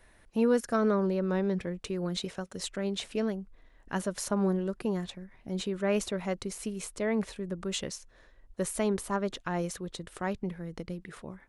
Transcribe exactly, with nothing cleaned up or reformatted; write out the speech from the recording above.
He was gone only a moment or two when she felt a strange feeling, as of someone looking at her, and she raised her head to see, staring through the bushes, the same savage eyes which had frightened her the day before.